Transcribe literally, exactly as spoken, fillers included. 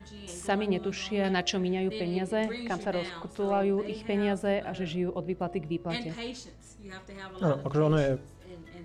Sami netušia, na čo míňajú peniaze, kam sa rozkutúľajú ich peniaze a že žijú od výplaty k výplate. Áno, akože ono je